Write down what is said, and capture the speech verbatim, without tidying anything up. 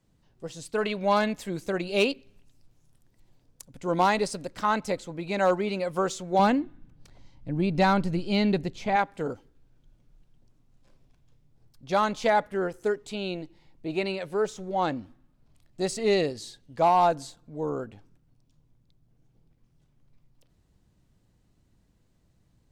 Verses thirty-one through thirty-eight. But to remind us of the context, we'll begin our reading at verse one and read down to the end of the chapter. John chapter thirteen, beginning at verse one. This is God's Word.